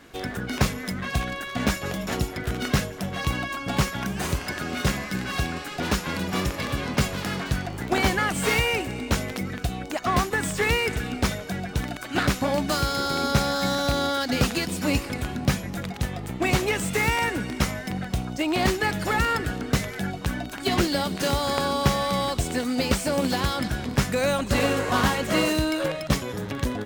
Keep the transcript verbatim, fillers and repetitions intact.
Talks to me so loud, girl, do I do